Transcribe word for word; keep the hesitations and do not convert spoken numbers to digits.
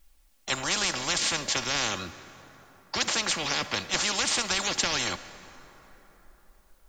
and really listen to them, good things will happen. If you listen, they will tell you.